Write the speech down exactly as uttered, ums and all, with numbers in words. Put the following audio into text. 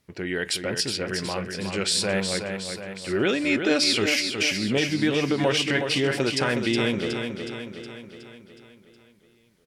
through your expenses every month and just saying, like, do we really need this? Or should we maybe be a little bit more strict here for the time being?